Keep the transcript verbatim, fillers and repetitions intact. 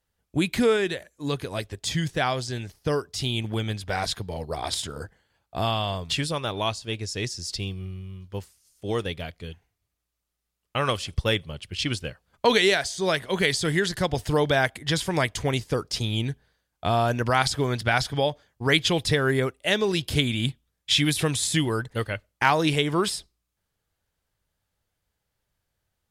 we could look at like the two thousand thirteen women's basketball roster. Um, she was on that Las Vegas Aces team before they got good. I don't know if she played much, but she was there. Okay, yeah. So like, okay, so here's a couple throwback just from like twenty thirteen. Uh, Nebraska women's basketball. Rachel Terriot, Emily Cady. She was from Seward. Okay. Allie Havers.